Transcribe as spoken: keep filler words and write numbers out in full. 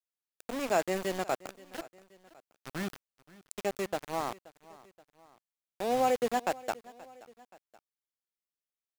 髪が全然なかった。気がついたのは、覆われてなかった。